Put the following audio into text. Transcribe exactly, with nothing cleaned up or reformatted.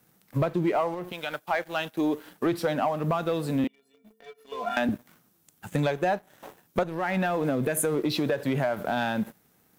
But we are working on a pipeline to retrain our models in using Airflow and things like that. But right now, no, that's the issue that we have. And